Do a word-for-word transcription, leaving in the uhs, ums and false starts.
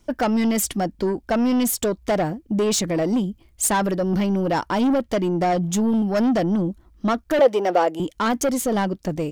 Communist ಮತ್ತು ಕಮ್ಯುನಿಸ್ಟೋತ್ತರ ದೇಶಗಳಲ್ಲಿ ಸಾವಿರದ ಒಂಬೈನೂರ ಐವತ್ತರಿಂದ ಜೂನ್ ಒಂದನ್ನು ಮಕ್ಕಳ ದಿನವಾಗಿ ಆಚರಿಸಲಾಗುತ್ತದೆ.